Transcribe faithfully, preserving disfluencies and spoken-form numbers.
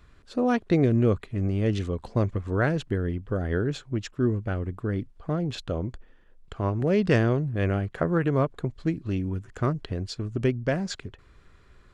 Selecting a nook in the edge of a clump of raspberry briars, which grew about a great pine stump, Tom lay down, and I covered him up completely with the contents of the big basket.